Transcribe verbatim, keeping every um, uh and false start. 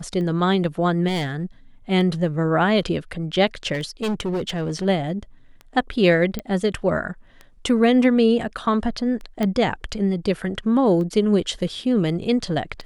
in the mind of one man, and the variety of conjectures into which I was led, appeared, as it were, to render me a competent adept in the different modes in which the human intellect